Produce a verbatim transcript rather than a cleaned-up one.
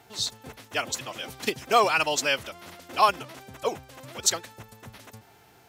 The animals did not live. No animals lived. None. Oh, with the skunk.